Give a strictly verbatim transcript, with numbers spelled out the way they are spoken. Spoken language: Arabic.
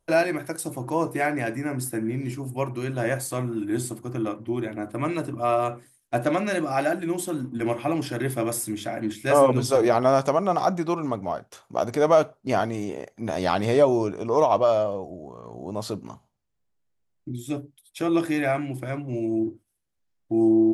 الاهلي محتاج صفقات يعني، ادينا مستنيين نشوف برضو ايه اللي هيحصل، ايه الصفقات اللي هتدور يعني. اتمنى تبقى اتمنى نبقى على الاقل نوصل لمرحله مشرفه، بس مش ع- مش اه لازم بالظبط، نوصل. يعني انا اتمنى نعدي دور المجموعات، بعد كده بقى يعني، يعني هي والقرعه بقى و- ونصيبنا. بالظبط، ان شاء الله خير يا عم، فاهم و...